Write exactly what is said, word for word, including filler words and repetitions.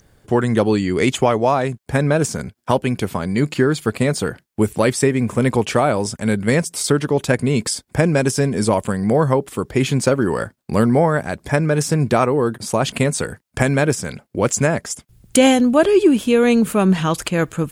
Supporting W H Y Y, Penn Medicine, helping to find new cures for cancer. With life-saving clinical trials and advanced surgical techniques, Penn Medicine is offering more hope for patients everywhere. Learn more at pennmedicine.org slash cancer. Penn Medicine, what's next? Dan, what are you hearing from healthcare providers